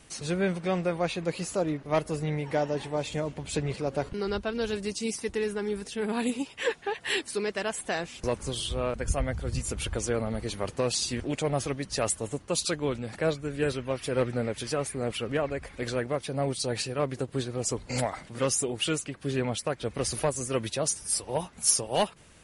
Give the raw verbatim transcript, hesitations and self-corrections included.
Żywym wglądem właśnie do historii. Warto z nimi gadać właśnie o poprzednich latach. No na pewno, że w dzieciństwie tyle z nami wytrzymywali. W sumie teraz też. Za to, że tak samo jak rodzice przekazują nam jakieś wartości, uczą nas robić ciasto, to, to szczególnie. Każdy wie, że babcia robi najlepsze ciasto, najlepszy obiadek, także jak babcia nauczy, jak się robi, to później po prostu, po prostu u wszystkich później masz tak, że po prostu facet zrobi ciasto. Co? Co?